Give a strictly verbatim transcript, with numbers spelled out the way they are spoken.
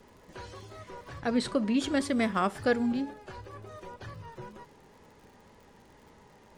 अब इसको बीच में से मैं हाफ करूँगी।